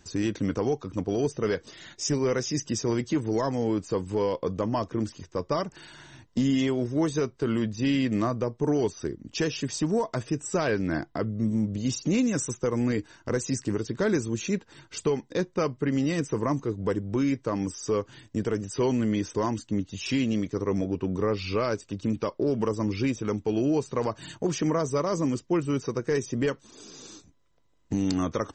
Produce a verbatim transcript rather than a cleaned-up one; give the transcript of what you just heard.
свидетелями того, как на полуострове силы, российские силовики вламываются в дома крымских татар и увозят людей на допросы. Чаще всего официальное объяснение со стороны российской вертикали звучит, что это применяется в рамках борьбы там, с нетрадиционными исламскими течениями, которые могут угрожать каким-то образом жителям полуострова. В общем, раз за разом используется такая себе трактовка